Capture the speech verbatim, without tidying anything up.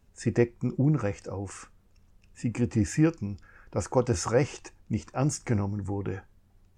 Sie deckten Unrecht auf. Sie kritisierten, dass Gottes Recht nicht ernst genommen wurde.